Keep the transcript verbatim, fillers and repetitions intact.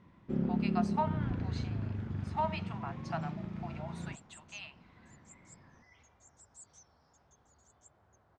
거기가 섬 도시, 섬이 좀 많잖아. 목포, 여수 이쪽이.